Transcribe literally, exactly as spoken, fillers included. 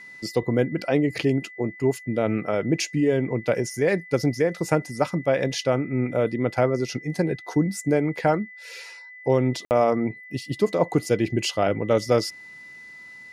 das Dokument mit eingeklinkt und durften dann äh, mitspielen und da ist sehr, da sind sehr interessante Sachen bei entstanden, äh, die man teilweise schon Internetkunst nennen kann und ähm, ich, ich durfte auch kurzzeitig mitschreiben und das, das